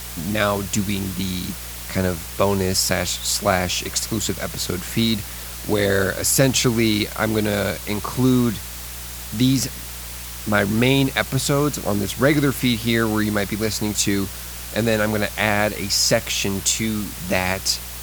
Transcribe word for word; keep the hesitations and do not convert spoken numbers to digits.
now doing the kind of bonus slash, slash exclusive episode feed, where essentially I'm going to include these, my main episodes on this regular feed here where you might be listening to, and then I'm going to add a section to that